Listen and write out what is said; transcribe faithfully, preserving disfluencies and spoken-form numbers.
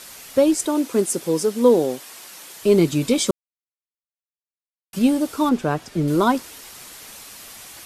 based on principles of law. In a judicial view the contract in light